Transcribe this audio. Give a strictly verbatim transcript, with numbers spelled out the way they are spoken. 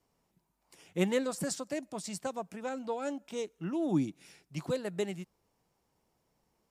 E nello stesso tempo si stava privando anche lui di quelle benedizioni